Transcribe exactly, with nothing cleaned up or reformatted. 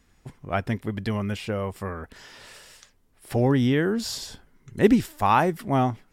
I think we've been doing this show for four years, maybe five. Well,